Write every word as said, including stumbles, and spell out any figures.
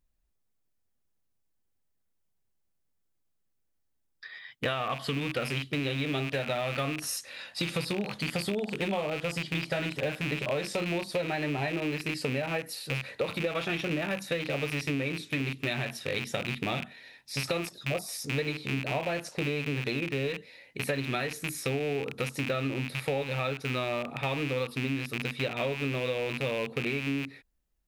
Ja, absolut. Also, ich bin ja jemand, der da ganz sich versucht ich versuche immer, dass ich mich da nicht öffentlich äußern muss, weil meine Meinung ist nicht so mehrheits doch, die wäre wahrscheinlich schon mehrheitsfähig, aber sie ist im Mainstream nicht mehrheitsfähig, sage ich mal. Es ist ganz krass, wenn ich mit Arbeitskollegen rede, ist eigentlich meistens so, dass die dann unter vorgehaltener Hand oder zumindest unter vier Augen oder unter Kollegen